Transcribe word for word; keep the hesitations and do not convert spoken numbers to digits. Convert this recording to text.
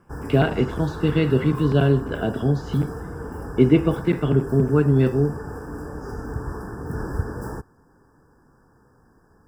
Lucas est transféré de Rivesaltes à Drancy et déporté par le convoi numéro